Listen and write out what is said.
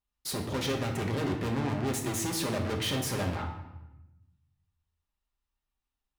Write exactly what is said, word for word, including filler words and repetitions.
Son projet d'intégrer les paiements en U S D C sur la blockchain Solana.